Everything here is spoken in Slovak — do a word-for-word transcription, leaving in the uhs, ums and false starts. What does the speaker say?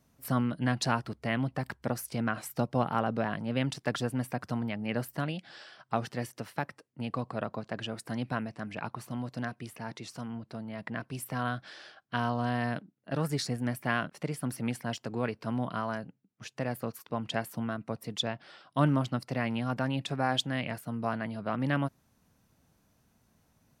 som načala tú tému, tak proste ma stopol, alebo ja neviem čo, takže sme sa k tomu nejak nedostali a už teraz je to fakt niekoľko rokov, takže už sa nepamätám, že ako som mu to napísala, či som mu to nejak napísala, ale rozišli sme sa, vtedy som si myslela, že to kvôli tomu, ale už teraz odstupom času mám pocit, že on možno vtedy aj nehľadal niečo vážne, ja som bola na neho veľmi namotaná.